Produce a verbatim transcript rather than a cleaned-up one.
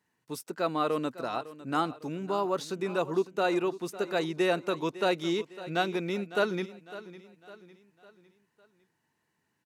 ಪುಸ್ತಕ ಮಾರೋನತ್ರ ನಾನ್ ತುಂಬಾ ವರ್ಷದಿಂದ ಹುಡುಕ್ತಾ ಇರೋ ಪುಸ್ತಕ ಇದೆ ಅಂತ ಗೊತ್ತಾಗಿ ನಂಗ್ ನಿಂತಲ್ ನಿಲ್